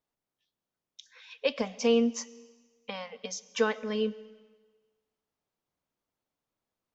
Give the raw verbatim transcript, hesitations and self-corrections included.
It contains and is jointly